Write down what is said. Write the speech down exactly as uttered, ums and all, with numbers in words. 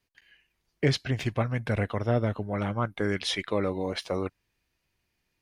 Es principalmente recordada como la amante del psicólogo estadounidense J.